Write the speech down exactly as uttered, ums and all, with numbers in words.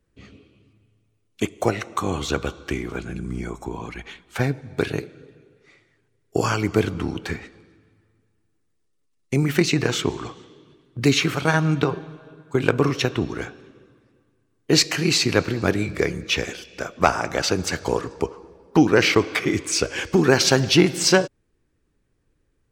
E qualcosa batteva nel mio cuore, febbre o ali perdute. E mi feci da solo, decifrando quella bruciatura. E scrissi la prima riga incerta, vaga, senza corpo, pura sciocchezza, pura saggezza